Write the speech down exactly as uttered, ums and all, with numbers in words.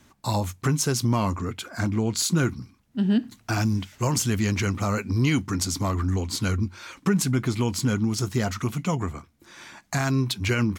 of Princess Margaret and Lord Snowdon. Mm-hmm. And Laurence Olivier and Joan Plowright knew Princess Margaret and Lord Snowdon, principally because Lord Snowdon was a theatrical photographer. And Joan